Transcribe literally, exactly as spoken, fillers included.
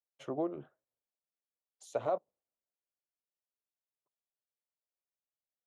شغل السحاب.